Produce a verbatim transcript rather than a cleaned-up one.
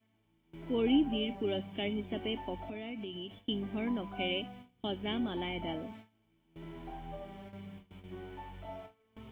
কৰি বীৰ পুৰস্কাৰ হিচাপে পখৰাৰ ডিঙিত সিংহৰ নখেৰে সজা মালা এডাল।